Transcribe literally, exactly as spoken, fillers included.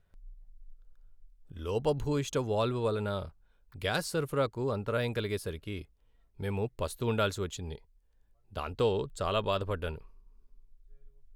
లోపభూయిష్ట వాల్వ్ వలన గ్యాస్ సరఫరాకు అంతరాయం కలిగేసరికి మేము పస్తు ఉండాల్సి వచ్చింది, దాంతో చాలా బాధపడ్డాను.